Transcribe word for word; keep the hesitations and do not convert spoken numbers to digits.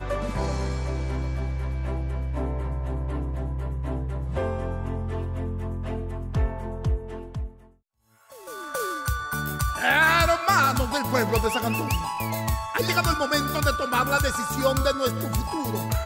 Hermanos del pueblo de San Antonio, ha llegado el momento de tomar la decisión de nuestro futuro.